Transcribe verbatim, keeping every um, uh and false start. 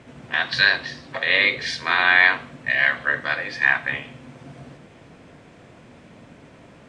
That's it. Big smile. Everybody's happy.